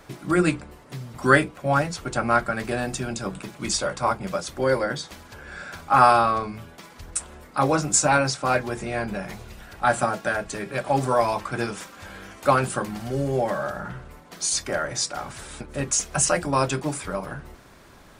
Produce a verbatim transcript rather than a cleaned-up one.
really great points, which I'm not going to get into until we start talking about spoilers. Um, I wasn't satisfied with the ending. I thought that it, it overall could have gone for more scary stuff. It's a psychological thriller.